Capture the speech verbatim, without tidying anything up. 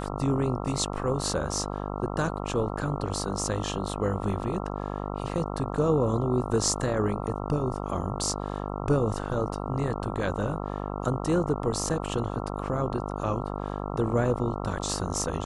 during this process, the tactual counter-sensations were vivid, he had to go on with the staring at both arms, both held near together, until the perception had crowded out the rival touch sensation.